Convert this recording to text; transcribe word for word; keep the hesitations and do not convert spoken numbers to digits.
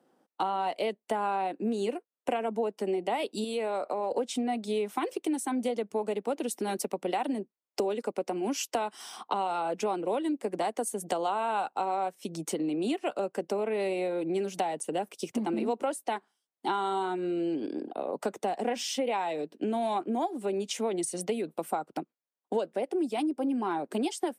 Это мир проработанный, да, и очень многие фанфики, на самом деле, по Гарри Поттеру становятся популярны только потому, что а, Джоан Роулинг когда-то создала офигительный мир, который не нуждается, да, в каких-то mm-hmm. там... Его просто а, как-то расширяют, но нового ничего не создают по факту. Вот, поэтому я не понимаю. Конечно,